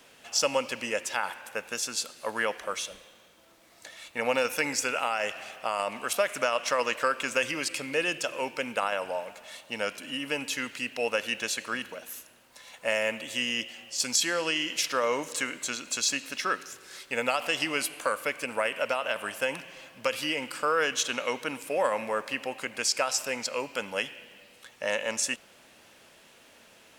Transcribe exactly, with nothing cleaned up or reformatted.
someone to be attacked, that this is a real person. You know, one of the things that I um, respect about Charlie Kirk is that he was committed to open dialogue, you know, even to people that he disagreed with. And he sincerely strove to, to, to seek the truth. You know, not that he was perfect and right about everything, but he encouraged an open forum where people could discuss things openly and, and seek.